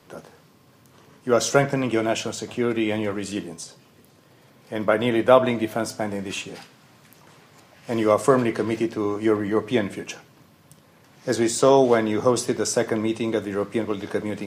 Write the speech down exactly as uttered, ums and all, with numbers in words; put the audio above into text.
that you are strengthening your national security and your resilience, and by nearly doubling defense spending this year. And you are firmly committed to your European future, as we saw when you hosted the second meeting of the European Political Community